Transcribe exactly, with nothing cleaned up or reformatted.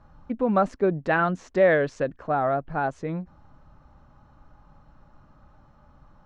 People must go downstairs, said Clara, passing.